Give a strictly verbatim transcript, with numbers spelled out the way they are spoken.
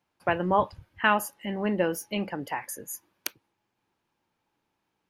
by the malt, house and windows income taxes.